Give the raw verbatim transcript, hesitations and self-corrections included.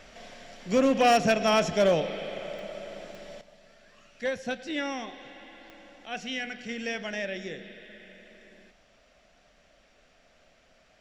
गुरु पास अरदास करो कि सच्चियों असी अनखीले बने रहिए।